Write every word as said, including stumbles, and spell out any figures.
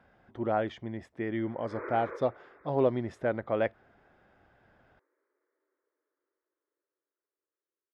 Kulturális minisztérium az a tárca, ahol a miniszternek a leg